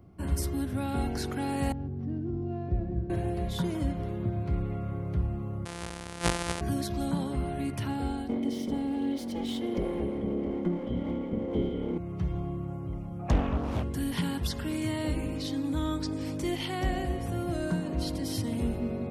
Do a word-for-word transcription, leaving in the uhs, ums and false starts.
Perhaps creation longs to have the words to sing.